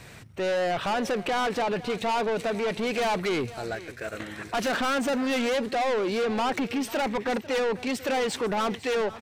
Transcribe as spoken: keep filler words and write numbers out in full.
ते खान साहब क्या हाल चाल है? ठीक ठाक हो? तबीयत ठीक है आपकी? अल्लाह का करम। अच्छा खान साहब मुझे ये बताओ, ये माँ की किस तरह पकड़ते हो, किस तरह इसको ढांपते हो?